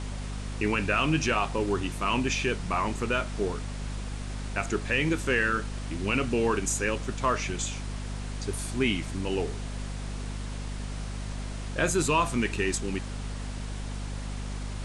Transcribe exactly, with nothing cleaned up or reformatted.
He went down to Joppa, where he found a ship bound for that port. After paying the fare, he went aboard and sailed for Tarshish to flee from the Lord. As is often the case when we